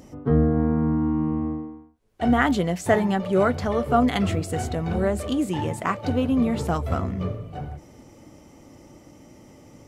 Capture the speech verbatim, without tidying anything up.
Imagine if setting up your telephone entry system were as easy as activating your cell phone.